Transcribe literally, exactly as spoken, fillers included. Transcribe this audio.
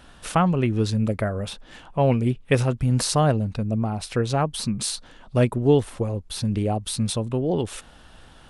Family was in the garret, only it had been silent in the master's absence, like wolf whelps in the absence of the wolf.